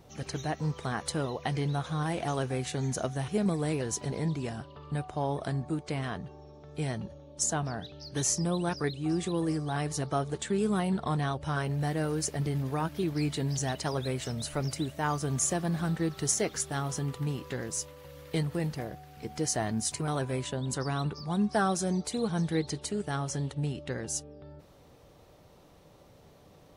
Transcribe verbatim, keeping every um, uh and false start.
the Tibetan Plateau and in the high elevations of the Himalayas in India, Nepal and Bhutan. In summer, the snow leopard usually lives above the treeline on alpine meadows and in rocky regions at elevations from two thousand seven hundred to six thousand meters. In winter, it descends to elevations around one thousand two hundred to two thousand meters.